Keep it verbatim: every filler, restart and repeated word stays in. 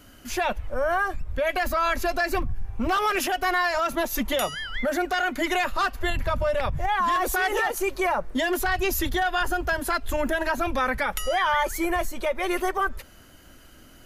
शत पेटे आठ शत नवन शतन आय स्केब मे तरह फिक्रे हथ पेट कपर ये सात यह स्केब आसान तम सात ूंठन ग बरकत